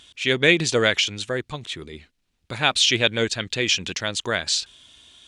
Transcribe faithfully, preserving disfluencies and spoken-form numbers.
She obeyed his directions very punctually. Perhaps she had no temptation to transgress.